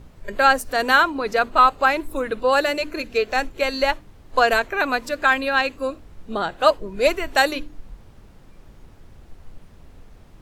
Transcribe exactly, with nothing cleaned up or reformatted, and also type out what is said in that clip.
जाणटो आसतना म्हज्या बापायन फुटबॉल आनी क्रिकेटांत केल्ल्या पराक्रमाच्यो काणयो आयकूंक म्हाका उमेद येताली.